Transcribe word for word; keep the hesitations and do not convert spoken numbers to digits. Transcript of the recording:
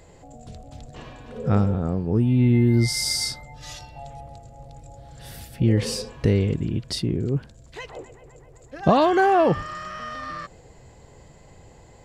Uh, we'll use Fierce Deity to... Oh no!